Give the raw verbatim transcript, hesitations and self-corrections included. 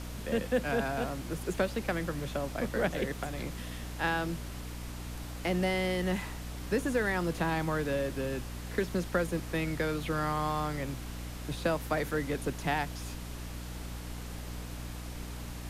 bit, um, especially coming from Michelle Pfeiffer. Right. It's very funny. Um, and then this is around the time where the, the Christmas present thing goes wrong and Michelle Pfeiffer gets attacked